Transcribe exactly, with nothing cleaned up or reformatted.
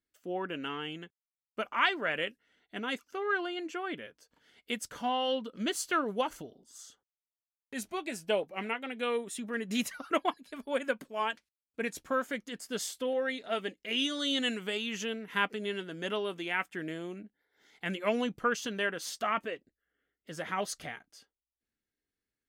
four to nine. But I read it, and I thoroughly enjoyed it. It's called Mister Wuffles. This book is dope. I'm not going to go super into detail. I don't want to give away the plot. But it's perfect. It's the story of an alien invasion happening in the middle of the afternoon. And the only person there to stop it is a house cat.